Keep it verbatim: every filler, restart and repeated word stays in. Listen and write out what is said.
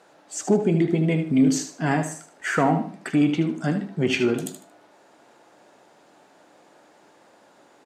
Scoop Independent News as strong, creative and visual.